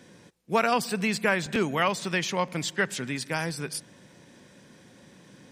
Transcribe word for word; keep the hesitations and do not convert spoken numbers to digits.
What else did these guys do? Where else do they show up in Scripture? These guys that